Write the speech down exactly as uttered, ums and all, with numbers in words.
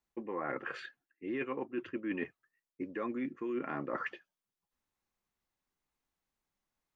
Bewaarders, heren op de tribune, ik dank u voor uw aandacht.